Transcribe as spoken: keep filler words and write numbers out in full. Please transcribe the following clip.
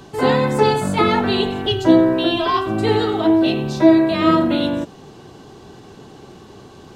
Serves his salary, he took me off to a picture gallery.